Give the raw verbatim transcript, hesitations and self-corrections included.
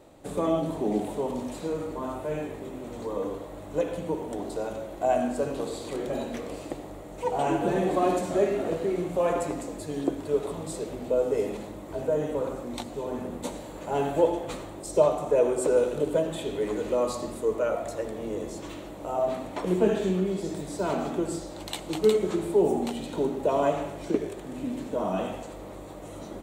Phone call from two of my favourite people in the world, Leckie Bookwater and Zentos Striventos. And they invited, they, they've been invited to do a concert in Berlin, and they invited me to join them. And what started there was a, an adventure really that lasted for about ten years. Um, an adventure in music and sound, because the group that we formed, which is called Die, Trip Computer Die,